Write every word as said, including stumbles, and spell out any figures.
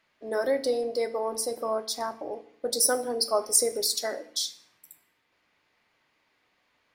Notre Dame de Bon Secours Chapel, which is sometimes called the Saviour's Church.